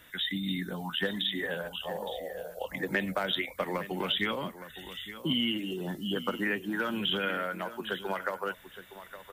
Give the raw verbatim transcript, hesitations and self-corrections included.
que sigui d'urgència o, o evidentment bàsic per la població i, i a partir d'aquí doncs en el Consell Comarcal